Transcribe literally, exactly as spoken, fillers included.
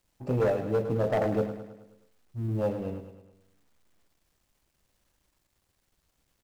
Itu ya, dia punya target. Hmm, ya, ya.